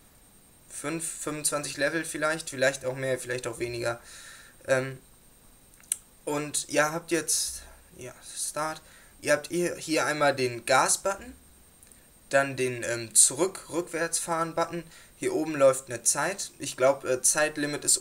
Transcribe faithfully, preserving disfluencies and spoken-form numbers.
fünf, fünfundzwanzig Level vielleicht, vielleicht auch mehr, vielleicht auch weniger. Ähm, und ihr habt jetzt, ja, Start, ihr habt hier, hier einmal den Gas-Button, dann den ähm, Zurück-Rückwärts-Fahren-Button, hier oben läuft eine Zeit, ich glaube, äh, Zeitlimit ist